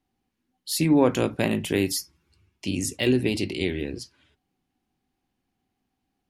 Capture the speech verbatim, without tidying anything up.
Seawater penetrates these elevated areas.